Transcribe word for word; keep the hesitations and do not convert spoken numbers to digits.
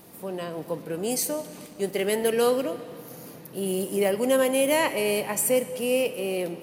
Fue una, un compromiso y un tremendo logro y, y de alguna manera eh, hacer que... Eh,